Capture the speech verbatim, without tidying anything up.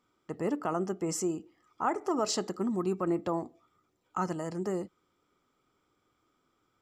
ரெண்டு பேரும் கலந்து பேசி அடுத்த வருஷத்துக்குன்னு முடிவு பண்ணிட்டோம். அதிலிருந்து